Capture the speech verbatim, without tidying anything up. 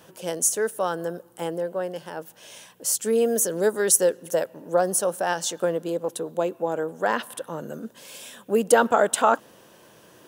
can surf on them, and they're going to have streams and rivers that, that run so fast you're going to be able to whitewater raft on them. We dump our toxic